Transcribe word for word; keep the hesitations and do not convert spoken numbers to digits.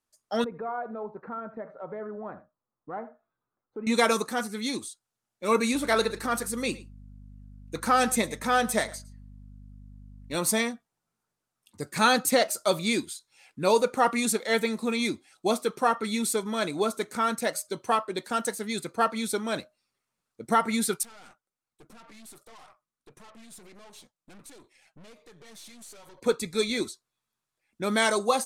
Only God knows the context of everyone, right? So you got to know the context of use. In order to be useful, I got to look at the context of me. The content, the context. You know what I'm saying? The context of use. Know the proper use of everything, including you. What's the proper use of money? What's the context, the proper, the context of use, the proper use of money, the proper use of time, the proper use of thought, the proper use of emotion. Number two, make the best use of it, put to good use. No matter what